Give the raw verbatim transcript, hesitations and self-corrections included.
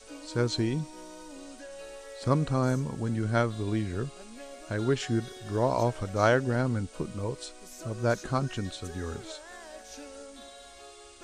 Says he, "Sometime when you have the leisure, I wish you'd draw off a diagram and footnotes of that conscience of yours."